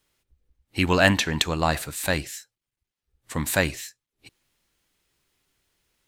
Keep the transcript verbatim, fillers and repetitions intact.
He will enter into a life of faith. From faith,